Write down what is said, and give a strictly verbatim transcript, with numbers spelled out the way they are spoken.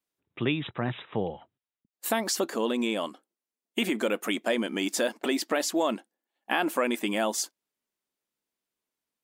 please press four. Thanks for calling E.ON. If you've got a prepayment meter, please press one. And for anything else,